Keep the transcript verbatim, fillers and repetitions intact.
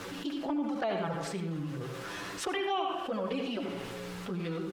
一個の舞台がろくせんにんいる。それがこのレギオンという